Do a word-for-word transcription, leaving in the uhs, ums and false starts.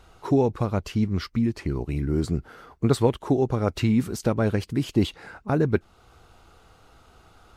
kooperativen Spieltheorie lösen. Und das Wort kooperativ ist dabei recht wichtig. Alle